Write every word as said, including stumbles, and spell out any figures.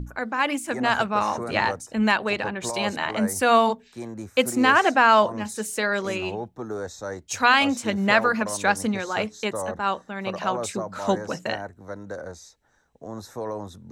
Our bodies have not evolved yet in that way to understand that. And so it's not about necessarily trying to never have stress in your life. It's about learning how to cope with it.